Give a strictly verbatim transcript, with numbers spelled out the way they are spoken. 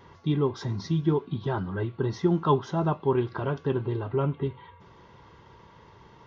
estilo sencillo y llano. La impresión causada por el carácter del hablante